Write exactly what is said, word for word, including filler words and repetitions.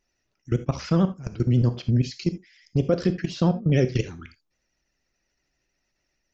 Le parfum, à dominante musquée, n'est pas très puissant mais agréable.